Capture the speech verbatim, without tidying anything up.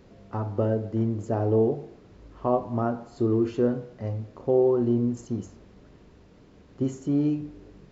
Hartman's Solution and Colimix